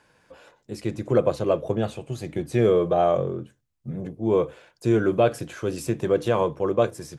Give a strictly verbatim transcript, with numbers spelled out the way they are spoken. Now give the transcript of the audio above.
Et ce qui était cool à partir de la première, surtout, c'est que, tu sais, euh, bah, euh, du coup, euh, tu sais, le bac, c'est tu choisissais tes matières pour le bac, tu sais, c'est